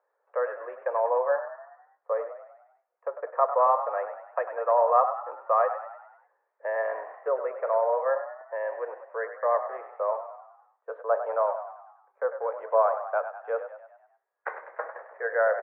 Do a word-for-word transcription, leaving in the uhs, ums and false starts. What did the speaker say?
started leaking all over. So I took the cup off and I tightened it all up inside, and still leaking all over and wouldn't spray properly. So just let you know, careful what you buy. That's just pure garbage.